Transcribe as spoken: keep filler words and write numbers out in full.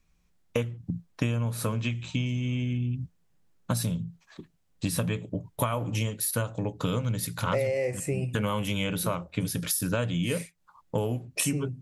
é ter a noção de que, assim, de saber o, qual o dinheiro que você está colocando nesse caso. É, sim, Se não é um dinheiro, sei lá, que você precisaria, ou que sim.